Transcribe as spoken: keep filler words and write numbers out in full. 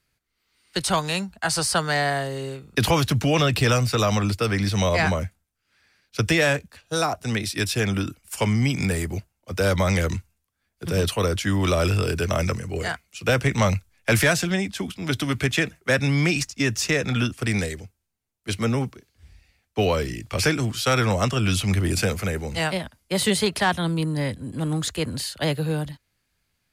beton, ikke? Altså, som er... Øh... Jeg tror, hvis du bor nede i kælderen, så larmer det stadigvæk lige så meget ja. op på mig. Så det er klart den mest irriterende lyd fra min nabo, og der er mange af dem. Der, jeg tror, der er tyve lejligheder i den ejendom, jeg bor i. Ja. Så der er pænt mange. halvfjerds ni tusind, hvis du vil pitche ind. Hvad er den mest irriterende lyd for din nabo? Hvis man nu bor i et parcelhus, så er det nogle andre lyd, som kan være irriterende for naboen. Ja. Ja. Jeg synes helt klart, når, min, når nogen skændes, og jeg kan høre det.